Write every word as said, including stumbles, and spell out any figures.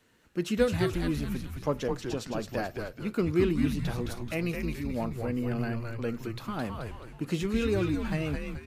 But you don't have to use it for projects just like that. You can really use it to host anything you want for any length of time, because you're really only paying